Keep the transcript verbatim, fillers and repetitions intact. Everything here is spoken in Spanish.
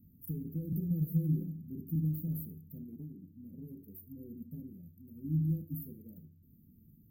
Se encuentra en Argelia, Burkina Faso, Camerún, Marruecos, Mauritania, Namibia y Senegal.